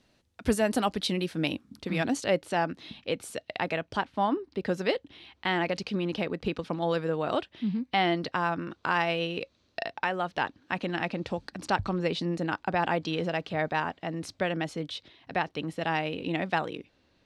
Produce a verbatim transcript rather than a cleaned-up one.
presents an opportunity for me, to be mm. honest. It's um, it's I get a platform because of it, and I get to communicate with people from all over the world, mm-hmm. and um, I I love that. I can I can talk and start conversations and about ideas that I care about and spread a message about things that I you know value.